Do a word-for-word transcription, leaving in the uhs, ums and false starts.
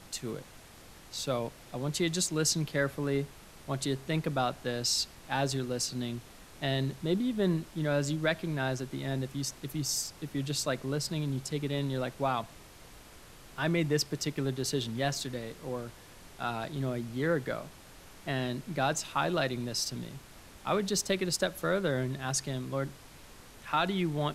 to it. So I want you to just listen carefully. I want you to think about this as you're listening, and maybe even, you know, as you recognize at the end, if you if you if you're just like listening and you take it in, you're like, wow, I made this particular decision yesterday, or uh, you know, a year ago, and God's highlighting this to me. I would just take it a step further and ask him, Lord, how do you want